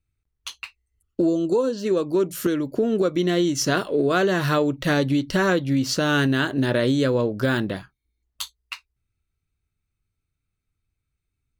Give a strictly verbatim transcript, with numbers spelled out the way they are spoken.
Uongozi wa Godfrey Lukungwa Binaisa wala hautajwi tajwi sana na raia wa Uganda.